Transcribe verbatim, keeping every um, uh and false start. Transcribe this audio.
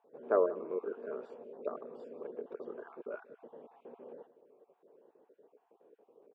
telling the motor kind of stops when it doesn't have that.